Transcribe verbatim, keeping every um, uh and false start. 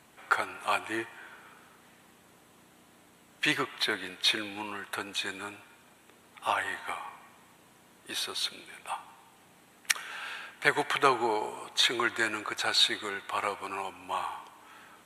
아니 비극적인 질문을 던지는 아이가 있었습니다. 배고프다고 칭얼대는 그 자식을 바라보는 엄마,